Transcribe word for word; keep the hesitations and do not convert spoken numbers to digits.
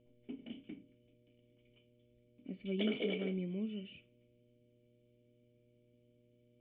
а своими словами можешь